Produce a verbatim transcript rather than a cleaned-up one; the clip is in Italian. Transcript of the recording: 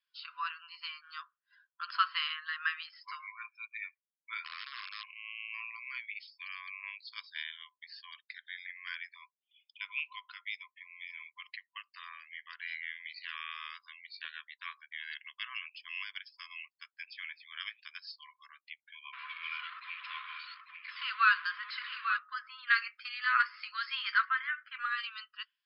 Ci vuole un disegno. Non so se l'hai mai visto. Beh, non l'ho mai visto, non so se l'ho visto qualche reel in merito. Cioè, comunque ho capito più o meno, qualche volta mi pare che mi sia, mi sia capitato di vederlo, però non ci ho mai prestato molta attenzione. Sicuramente adesso lo farò di più dopo che me l'hai raccontato. Sì, guarda, se cerchi qualcosina che ti rilassi così, da fare anche magari mentre